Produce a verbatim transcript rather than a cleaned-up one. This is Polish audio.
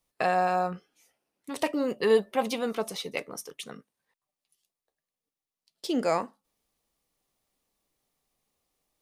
w takim prawdziwym procesie diagnostycznym. Kingo,